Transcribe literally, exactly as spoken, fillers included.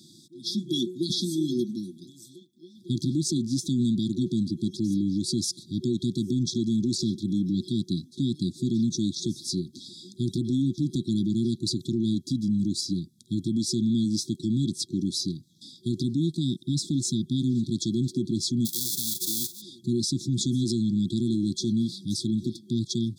Ar trebui să existe un embargo pentru petrolul rusesc, apoi toate băncile din Rusia ar trebui blocate, toate, fără nicio excepție. Ar trebui oprită colaborarea cu sectorul I T din Rusia. Ar trebui să nu mai existe comerț cu Rusia. Ar trebui ca astfel să apară un precedent de presiune care să funcționeze în următoarele decenii, astfel încât pacea